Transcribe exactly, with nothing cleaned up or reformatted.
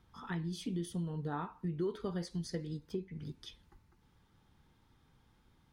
à l'issue de son mandat, eut d'autres responsabilités publiques.